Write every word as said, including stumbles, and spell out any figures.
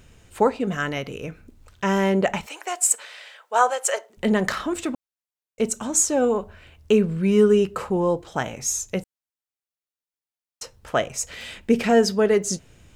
for humanity. And I think that's, while that's a, an uncomfortable, it's also a really cool place. It's a place because what it's